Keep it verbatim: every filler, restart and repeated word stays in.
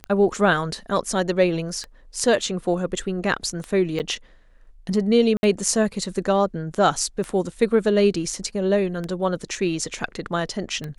I walked round, outside the railings, searching for her between gaps in the foliage, and had nearly made the circuit of the garden thus before the figure of a lady sitting alone under one of the trees attracted my attention.